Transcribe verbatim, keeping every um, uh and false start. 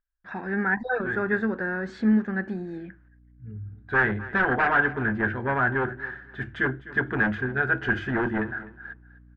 好，就麻将有时候就是我的心目中的第一。嗯，对，但是我爸妈就不能接受，爸妈就就就就不能吃，那他只吃油碟。